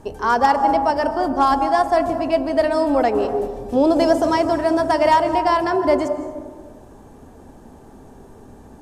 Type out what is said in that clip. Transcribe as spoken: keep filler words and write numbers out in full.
ആധാരത്തിന്റെ പകർപ്പ് ബാധ്യതാ സർട്ടിഫിക്കറ്റ് വിതരണവും മുടങ്ങി. മൂന്ന് ദിവസമായി തുടരുന്ന തകരാറിന്റെ കാരണം രജിസ്റ്റർ